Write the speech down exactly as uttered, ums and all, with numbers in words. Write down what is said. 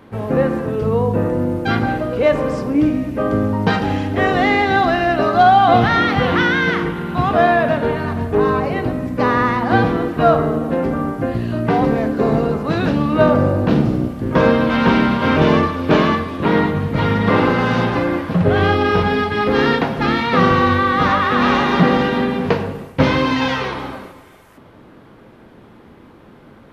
Kiss me low, kiss me sweet, and ain't nowhere to go. High, high, oh baby, high in the sky up above. Oh, because we're in love.